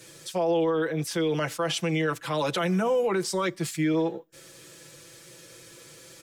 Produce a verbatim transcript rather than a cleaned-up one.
follower until my freshman year of college. I know what it's like to feel